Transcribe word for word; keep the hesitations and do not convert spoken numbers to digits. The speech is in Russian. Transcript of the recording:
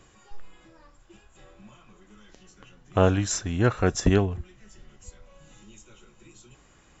алиса я хотела